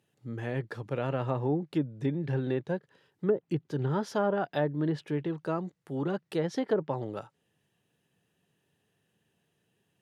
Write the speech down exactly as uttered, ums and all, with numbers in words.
मैं घबरा रहा हूँ कि दिन ढलने तक मैं इतना सारा एडमिनिस्ट्रेटिव काम पूरा कैसे कर पाऊँगा।